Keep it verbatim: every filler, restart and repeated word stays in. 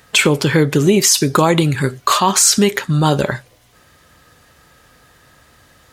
central to her beliefs regarding her cosmic mother.